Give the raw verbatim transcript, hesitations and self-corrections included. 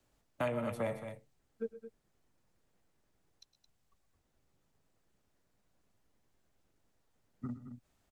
ايوه انا فاهم.